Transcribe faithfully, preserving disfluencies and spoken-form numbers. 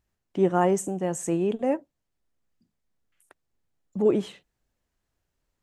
die Reisen der Seele, wo ich